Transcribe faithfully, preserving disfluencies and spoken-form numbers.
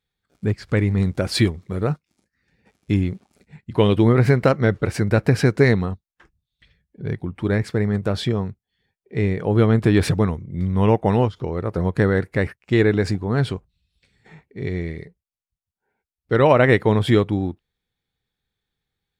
de experimentación, ¿verdad? Y, y cuando tú me, presenta, me presentaste ese tema de cultura de experimentación, eh, obviamente yo decía, bueno, no lo conozco, ¿verdad? Tengo que ver qué quiere decir con eso. Eh, pero ahora que he conocido tu,